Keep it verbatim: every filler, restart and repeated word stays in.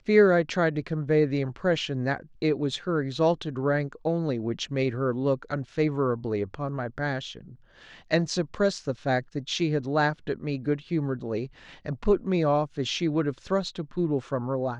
fear I tried to convey the impression that it was her exalted rank only which made her look unfavorably upon my passion, and suppressed the fact that she had laughed at me good-humoredly and put me off as she would have thrust a poodle from her lap.